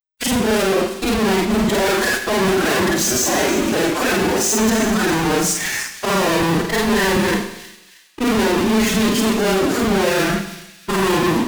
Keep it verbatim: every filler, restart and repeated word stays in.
people in like New York or under society, like criminals, sometimes criminals, um, and then, you know, usually people who are, um,